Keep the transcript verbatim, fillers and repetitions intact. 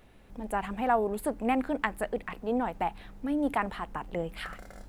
มันจะทำให้เรารู้สึกแน่นขึ้นอาจจะอึดอัดนิดหน่อยแต่ไม่มีการผ่าตัดเลยค่ะ